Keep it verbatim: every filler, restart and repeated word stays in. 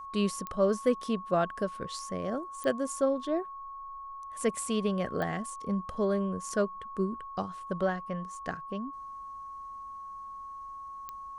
"Do you suppose they keep vodka for sale?" said the soldier, succeeding at last in pulling the soaked boot off the blackened stocking.